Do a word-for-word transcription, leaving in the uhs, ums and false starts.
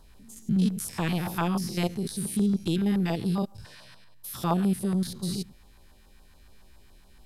Mit zwei Erfahrungswerte zu vielen Themen, weil ich habe Frauenführungspositionen